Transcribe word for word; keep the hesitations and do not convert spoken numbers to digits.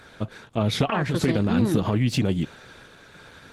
呃是二十岁的男子哈，预计呢以。